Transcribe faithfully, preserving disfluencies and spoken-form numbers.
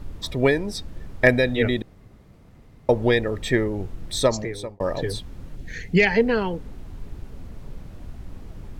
wins, and then you yeah. need a win or two some, somewhere else. Too. Yeah, I know.